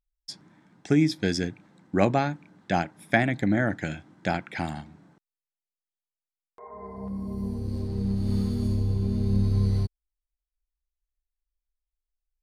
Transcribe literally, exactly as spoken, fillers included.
please visit robot dot fanuc america dot com.